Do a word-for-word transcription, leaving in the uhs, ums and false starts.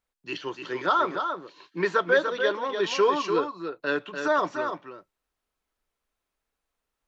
des choses des très choses graves, graves, mais ça peut mais être ça également, également des choses, des choses euh, toutes, euh, simples. simples.